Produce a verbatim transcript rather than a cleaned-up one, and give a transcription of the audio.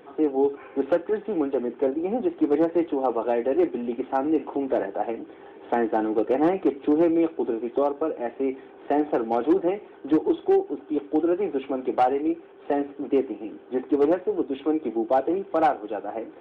से वो जो सर्कल्स भी मुंजमद कर दिए हैं, जिसकी वजह से चूहा बगैर डरे बिल्ली के सामने घूमता रहता है। साइंसदानों का कहना है कि चूहे में कुदरती तौर पर ऐसे सेंसर मौजूद हैं जो उसको उसकी कुदरती दुश्मन के बारे में सेंस देती हैं, जिसकी वजह से वो दुश्मन की बू पाते ही फरार हो जाता है।